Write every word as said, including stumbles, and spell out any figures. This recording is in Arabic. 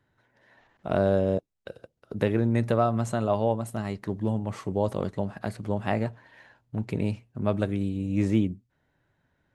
آه، ده غير ان انت بقى مثلا لو هو مثلا هيطلب لهم مشروبات او يطلب لهم يطلب لهم حاجه، ممكن ايه المبلغ يزيد.